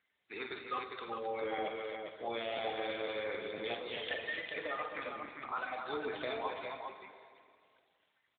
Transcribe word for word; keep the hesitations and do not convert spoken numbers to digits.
ايه بالظبط و يعني كده رقم على مجهود، فاهم قصدي؟